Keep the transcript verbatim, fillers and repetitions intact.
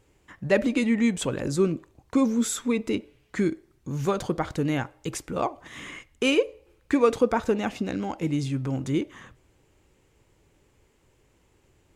d'appliquer du lube sur la zone que vous souhaitez que votre partenaire explore et que votre partenaire finalement ait les yeux bandés